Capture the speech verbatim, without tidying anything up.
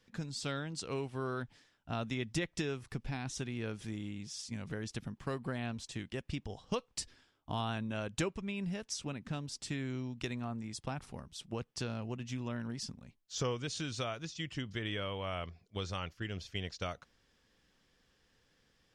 concerns over uh, the addictive capacity of these, you know, various different programs to get people hooked on uh, dopamine hits when it comes to getting on these platforms. What uh, what did you learn recently? So this is uh, this YouTube video uh, was on freedoms phoenix dot com.